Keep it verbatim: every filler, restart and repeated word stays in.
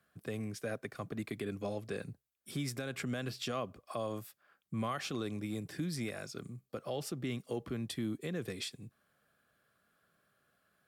things that the company could get involved in. He's done a tremendous job of marshalling the enthusiasm, but also being open to innovation.